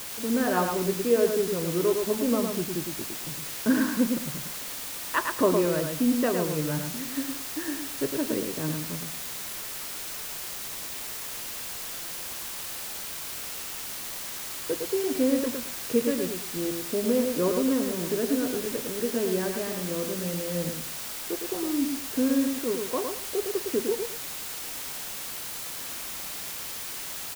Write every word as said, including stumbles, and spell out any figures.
구나라고 느껴질 정도로 거기만 부수고 딱 거기만, 진짜 거기만 흩어져 있다는 거. 끝이 걔네도 계절이 있지. 봄에, 여름에는 우리가 생각, 우리가, 우리가 이야기하는 여름에는 조금 덜 추울걸? 꽃도 피고?